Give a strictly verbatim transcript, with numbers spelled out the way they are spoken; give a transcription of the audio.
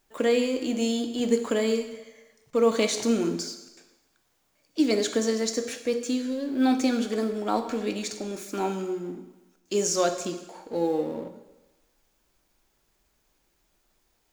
Coreia e, de, e da Coreia para o resto do mundo. E vendo as coisas desta perspectiva, não temos grande moral por ver isto como um fenómeno exótico ou